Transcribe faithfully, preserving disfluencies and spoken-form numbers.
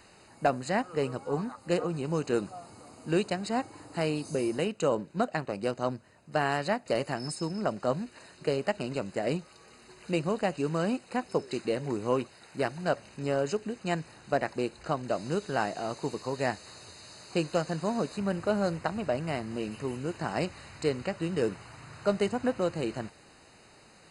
Đầm rác gây ngập úng, gây ô nhiễm môi trường. Lưới chắn rác hay bị lấy trộm, mất an toàn giao thông và rác chảy thẳng xuống lòng cống, gây tắc nghẽn dòng chảy. Miền hố ga kiểu mới khắc phục triệt để mùi hôi, giảm ngập nhờ rút nước nhanh và đặc biệt không đọng nước lại ở khu vực hố ga. Hiện toàn thành phố Hồ Chí Minh có hơn tám mươi bảy nghìn miệng thu nước thải trên các tuyến đường. Công ty thoát nước đô thị thành